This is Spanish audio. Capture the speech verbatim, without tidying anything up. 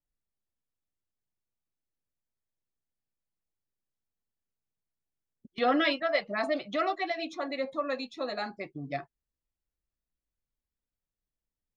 Yo no he ido detrás de mí. Yo lo que le he dicho al director lo he dicho delante tuya.